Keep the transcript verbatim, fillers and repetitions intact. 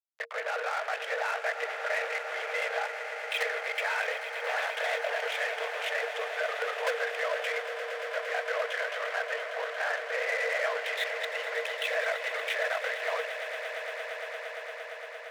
E quella lama gelata che ti prende qui nella cervicale ti trasmette zero sette otto zero zero zero due perché oggi capiate, oggi è una giornata importante e oggi si distingue chi c'era e chi non c'era perché oggi